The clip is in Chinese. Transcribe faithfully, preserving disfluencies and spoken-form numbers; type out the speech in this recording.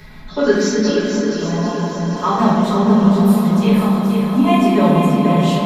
或者世界，世界，好，那我就说，那我们说世界，好，你还记得我们几个人